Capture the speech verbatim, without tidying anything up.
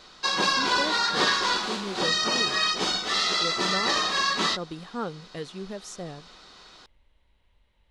He may go free. If not, he shall be hung as you have said.